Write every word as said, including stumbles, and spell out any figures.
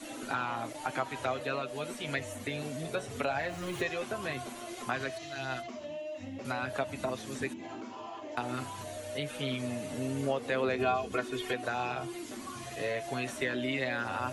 a, a capital de Alagoas, assim, mas tem muitas praias no interior também. Mas aqui na, na capital, se você ah, enfim, um hotel legal para se hospedar, é, conhecer ali, né, a